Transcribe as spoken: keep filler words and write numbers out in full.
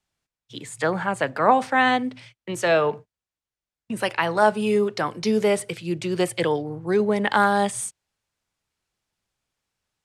He still has a girlfriend, and so he's like, "I love you, don't do this. If you do this, it'll ruin us."